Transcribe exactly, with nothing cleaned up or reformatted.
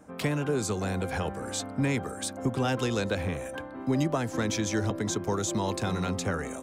Canada is a land of helpers, neighbors, who gladly lend a hand. When you buy French's, you're helping support a small town in Ontario.